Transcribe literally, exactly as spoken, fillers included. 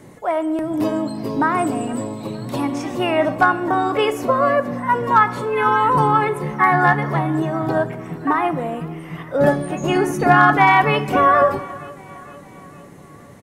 When you move my name, can't you hear the bumblebee swarm? I'm watching your horns. I love it when you look my way. Look at you, strawberry cow.